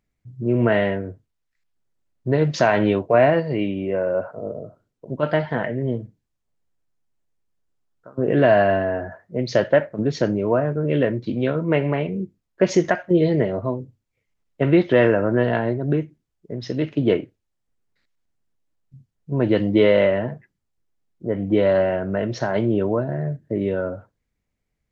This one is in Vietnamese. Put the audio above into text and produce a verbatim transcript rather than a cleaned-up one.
Nhưng mà nếu em xài nhiều quá thì ờ, ờ, cũng có tác hại đó nha. Có nghĩa là em xài tab condition nhiều quá, có nghĩa là em chỉ nhớ mang máng cái syntax nó như thế nào không, em viết ra là bên a i nó biết em sẽ biết cái gì. Nhưng mà dần dà á, dần dà mà em xài nhiều quá thì ờ,